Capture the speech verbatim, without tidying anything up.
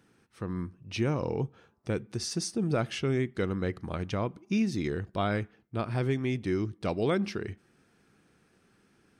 from Joe that the system's actually going to make my job easier by not having me do double entry.